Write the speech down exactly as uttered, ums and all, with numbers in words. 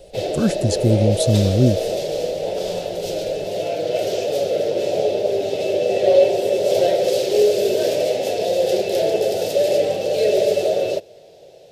First, this gave him some relief.